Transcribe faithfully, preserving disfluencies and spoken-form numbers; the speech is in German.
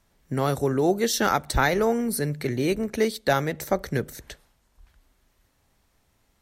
Neurologische Abteilungen sind gelegentlich damit verknüpft.